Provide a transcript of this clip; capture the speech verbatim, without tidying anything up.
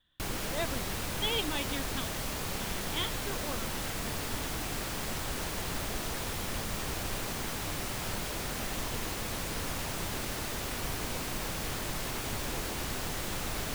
Whatever you say, my dear Countess, I am at your orders.